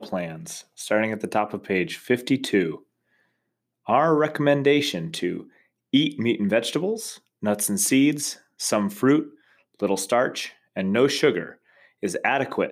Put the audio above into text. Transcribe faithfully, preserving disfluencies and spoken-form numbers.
plans, starting at the top of page fifty-two. Our recommendation to eat meat and vegetables, nuts and seeds, some fruit, little starch, and no sugar is adequate